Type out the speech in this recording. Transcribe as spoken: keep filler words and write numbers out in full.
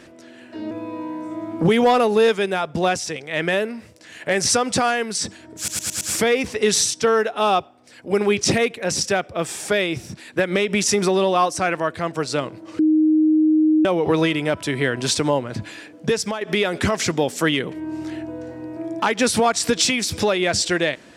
We want to live in that blessing, amen? And sometimes faith is stirred up when we take a step of faith that maybe seems a little outside of our comfort zone. You know what we're leading up to here in just a moment. This might be uncomfortable for you. I just watched the Chiefs play yesterday.